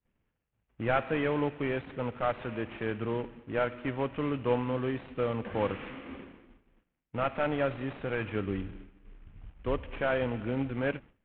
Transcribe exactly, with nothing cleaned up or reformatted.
Iată, eu locuiesc în casă de cedru, iar chivotul Domnului stă în cort. Natan i-a zis regelui: tot ce ai în gând mergi